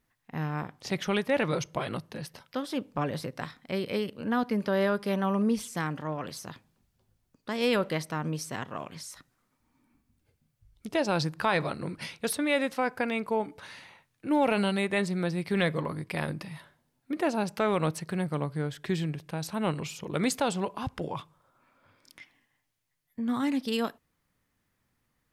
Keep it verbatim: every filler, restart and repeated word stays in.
Ää, seksuaaliterveyspainotteista? Tosi paljon sitä. Ei, ei, nautinto ei oikein ollut missään roolissa. Tai ei oikeastaan missään roolissa. Mitä sä olisit kaivannut? Jos sä mietit vaikka niinku nuorena niitä ensimmäisiä gynekologikäyntejä. Mitä sä olisit toivonut, että se gynekologi olisi kysynyt tai sanonut sulle? Mistä olisi ollut apua? No ainakin jo